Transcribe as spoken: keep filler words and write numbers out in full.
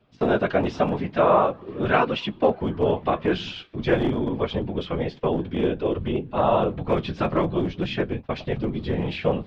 stanęła taka niesamowita radość i pokój, bo papież udzielił właśnie błogosławieństwa Udbie et Orbi, a Bóg Ojciec zabrał go już do siebie właśnie w drugi dzień świąt